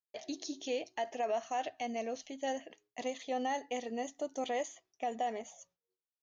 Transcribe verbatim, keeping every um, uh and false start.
Iquique a trabajar en el Hospital Regional Ernesto Torres Galdames.